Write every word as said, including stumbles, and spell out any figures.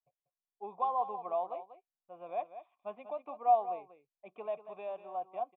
igual ao do Broly, estás a ver? Mas enquanto o Broly, aquilo é poder latente,